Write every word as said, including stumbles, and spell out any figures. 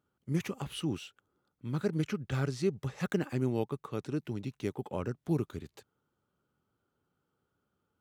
مےٚ چھ افسوس، مگر مےٚ چھ ڈر ز بہٕ ہیٚکہٕ نہٕ امہ موقعہٕ خٲطرٕ تہنٛدِ کیکُک آرڈر پورٕ کٔرتھ۔